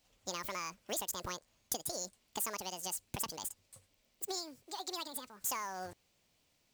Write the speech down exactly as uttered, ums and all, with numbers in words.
you know, from a research standpoint to the T, because so much of it is just perception-based. Meaning, give me like an example. So,